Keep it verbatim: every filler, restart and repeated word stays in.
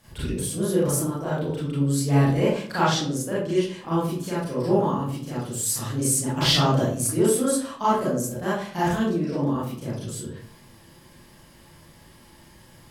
oturuyorsunuz ve basamaklarda oturduğunuz yerde karşınızda bir amfiteyatro, Roma amfiteyatrosu sahnesini aşağıda izliyorsunuz. Arkanızda da herhangi bir Roma amfiteyatrosu